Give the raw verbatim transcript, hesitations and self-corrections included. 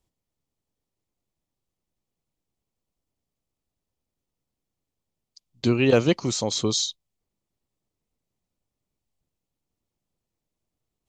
De riz avec ou sans sauce?